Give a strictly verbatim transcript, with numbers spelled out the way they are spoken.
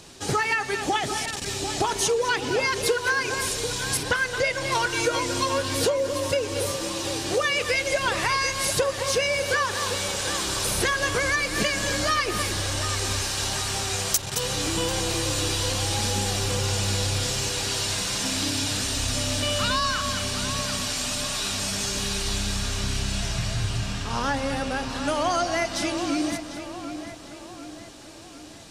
prayer requests, but you are here tonight, standing on your own two feet, waving your hands to Jesus, celebrating life. I am acknowledging you.